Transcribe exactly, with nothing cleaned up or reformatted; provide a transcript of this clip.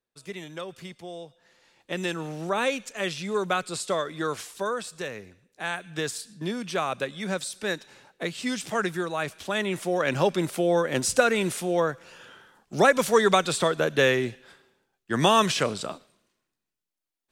was getting to know people. And then right as you were about to start your first day at this new job that you have spent a huge part of your life planning for and hoping for and studying for, right before you're about to start that day, your mom shows up.